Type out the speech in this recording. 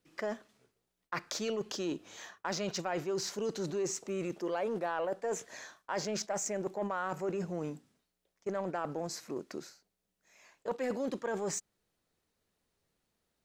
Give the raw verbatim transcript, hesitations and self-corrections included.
aquilo que a gente vai ver os frutos do Espírito lá em Gálatas, a gente está sendo como a árvore ruim, que não dá bons frutos. Eu pergunto para você,